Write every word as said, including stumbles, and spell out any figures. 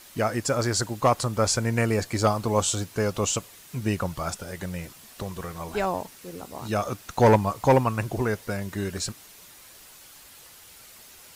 Ja itse asiassa kun katson tässä, niin neljäs kisa on tulossa sitten jo tuossa viikon päästä, eikö niin, tunturin alle? Joo, kyllä vaan. Ja kolma, kolmannen kuljettajan kyydissä.